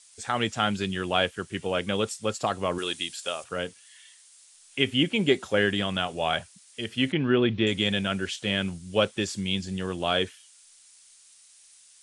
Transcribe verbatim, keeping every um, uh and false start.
how many times in your life are people like, no, let's, let's talk about really deep stuff, right? If you can get clarity on that why, if you can really dig in and understand what this means in your life,